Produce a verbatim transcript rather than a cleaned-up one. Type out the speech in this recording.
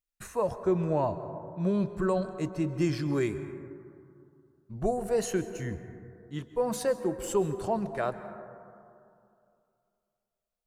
Fort que moi, mon plan était déjoué. Beauvais se tut. Il pensait au psaume trente-quatre.